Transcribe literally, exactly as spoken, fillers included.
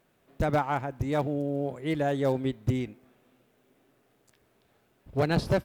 اتبع هديه إلى يوم الدين. ونستفيد